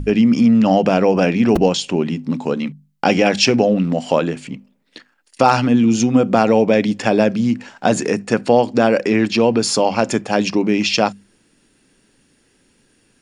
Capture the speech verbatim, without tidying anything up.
داریم این نابرابری رو باز تولید میکنیم، اگرچه با اون مخالفیم. فهم لزوم برابری طلبی از اتفاق در ارجاع به ساحت تجربه شخص